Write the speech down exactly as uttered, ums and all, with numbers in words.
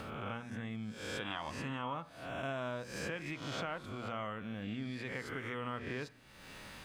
name Senyawa. Senyawa. Uh, Sergi Coussard, who's our uh, new music expert here on R P S.